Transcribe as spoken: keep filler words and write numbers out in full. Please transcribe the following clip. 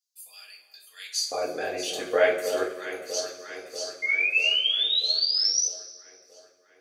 I'd managed to break through.